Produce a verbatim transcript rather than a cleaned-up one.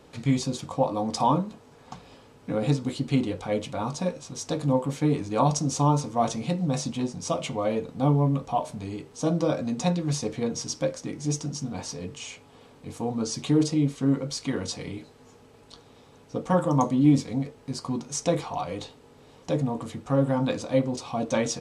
computers for quite a long time. Anyway, here's a Wikipedia page about it. So steganography is the art and science of writing hidden messages in such a way that no one apart from the sender and intended recipient suspects the existence of the message, a form of security through obscurity. So the program I'll be using is called StegHide, a steganography program that is able to hide data